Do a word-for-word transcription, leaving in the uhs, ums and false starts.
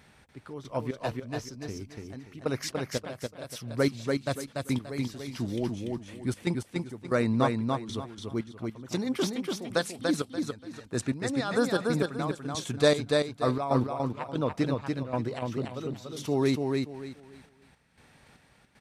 because of your ethnicity, and people expect that that's, that's, race, race, that's, that's being racist towards you. You think, you think your brain not knocks of which, which. It's an interesting, interesting. That's, that's, that's, there's been many others that have been pronounced today, today around, around what happened or didn't, didn't on the actual story.